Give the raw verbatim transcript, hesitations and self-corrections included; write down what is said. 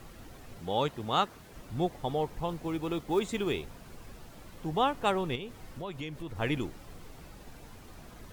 মই তোমাক মোক সমৰ্থন কৰিবলৈ কৈছিলোৱেই। তোমাৰ কাৰণেই মই গে'মটোত হাৰিলোঁ।